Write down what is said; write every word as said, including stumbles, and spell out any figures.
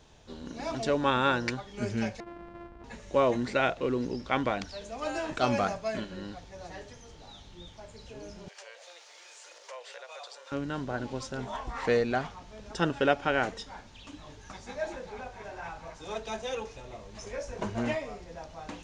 Ngithoma hanga kwa umhla olungukambani kambani awunambani nkosana Fela uthanda Fela Phakathi